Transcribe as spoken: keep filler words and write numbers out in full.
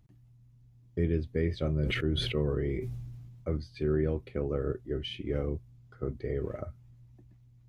It is based on the true story of serial killer Yoshio Kodaira.